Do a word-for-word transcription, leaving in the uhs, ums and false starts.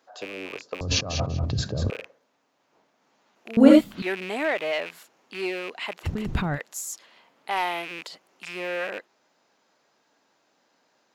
to me, was the most shocking discovery. With your narrative, you had three parts, and your